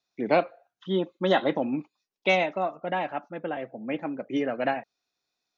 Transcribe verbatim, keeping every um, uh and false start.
หรือถ้าพี่ไม่อยากให้ผมแก้ก็ก็ได้ครับไม่เป็นไรผมไม่ทำกับพี่เราก็ได้